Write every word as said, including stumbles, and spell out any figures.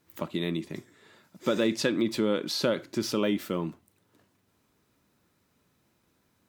fucking anything. But they sent me to a Cirque du Soleil film.